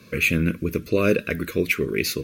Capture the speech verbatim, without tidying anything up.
with applied agricultural resources.